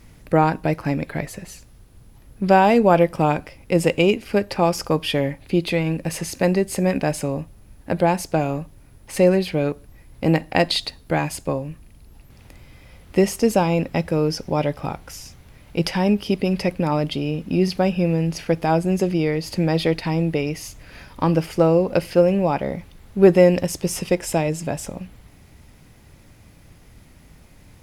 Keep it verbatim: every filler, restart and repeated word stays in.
brought by climate crisis. Vai Water Clock is an eight-foot-tall sculpture featuring a suspended cement vessel, a brass bell, sailor's rope, and an etched brass bowl. This design echoes water clocks, a timekeeping technology used by humans for thousands of years to measure time based on the flow of filling water within a specific size vessel.